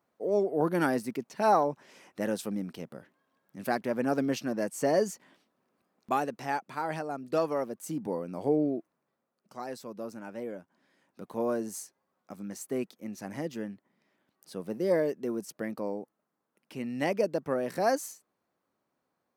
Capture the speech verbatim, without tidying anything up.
all organized. You could tell that it was from Yom Kippur. In fact, we have another Mishnah that says, by the par helam dover of a tzibor, and the whole Klal Yisrael does an Aveira because of a mistake in Sanhedrin. So over there, they would sprinkle Kineged the Pareches,